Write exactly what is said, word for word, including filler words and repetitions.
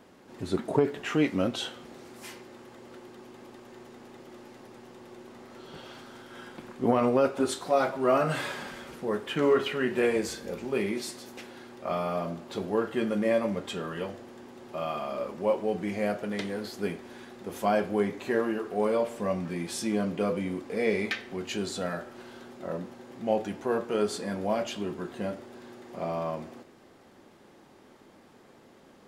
is a quick treatment we want to let this clock run for two or three days at least um, to work in the nanomaterial. Uh, what will be happening is the the five-weight carrier oil from the C M W A, which is our, our multi-purpose and watch lubricant, um,